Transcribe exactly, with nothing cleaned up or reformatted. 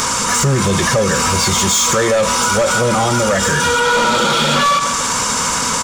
through the decoder. This is just straight up what went on the record.